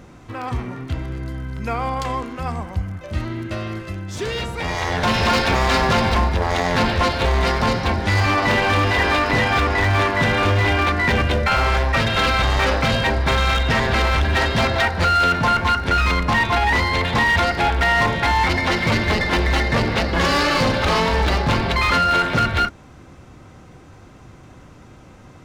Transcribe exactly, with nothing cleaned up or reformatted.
No, no, no. She